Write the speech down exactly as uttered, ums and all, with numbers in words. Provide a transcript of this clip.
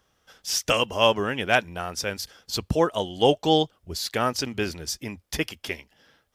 StubHub or any of that nonsense. Support a local Wisconsin business in Ticket King.